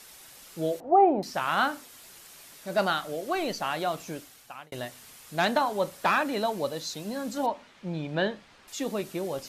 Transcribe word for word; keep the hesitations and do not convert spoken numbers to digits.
我为啥要干嘛？我为啥要去打理嘞？难道我打理了我的形象之后，你们就会给我钱